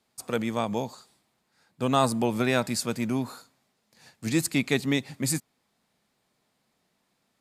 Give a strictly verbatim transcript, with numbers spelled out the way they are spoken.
prebývá Boh. Do nás bol vyliatý Svätý Duch. Vždycky, keď my, my si